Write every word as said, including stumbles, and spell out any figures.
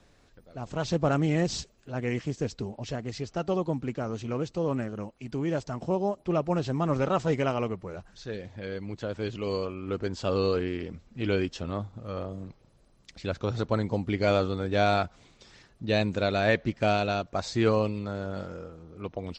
La frase para mí es la que dijiste tú. O sea, que si está todo complicado, si lo ves todo negro y tu vida está en juego, tú la pones en manos de Rafa y que él haga lo que pueda. Sí, eh, muchas veces lo, lo he pensado y, y lo he dicho, ¿no? Uh, si las cosas se ponen complicadas, donde ya, ya entra la épica, la pasión, uh, lo pongo en